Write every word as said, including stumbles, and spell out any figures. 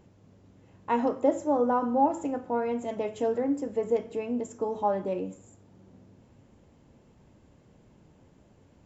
I hope this will allow more Singaporeans and their children to visit during the school holidays